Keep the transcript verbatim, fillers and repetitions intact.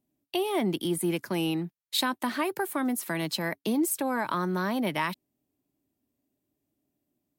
and easy to clean. Shop the high-performance furniture in-store or online at Ashley.